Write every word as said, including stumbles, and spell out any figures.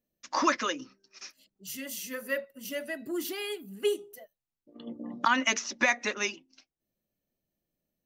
quickly. Je, je, vais, je vais bouger vite. Unexpectedly.